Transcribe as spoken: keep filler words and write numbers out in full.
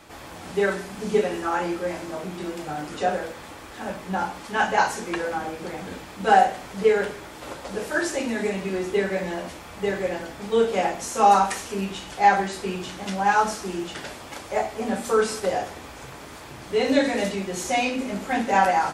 they're given an audiogram and they'll be doing it on each other. Kind of not, not that severe an audiogram. But they're, the first thing they're going to do is they're going to they're going to look at soft speech, average speech, and loud speech in a first fit. Then they're going to do the same and print that out.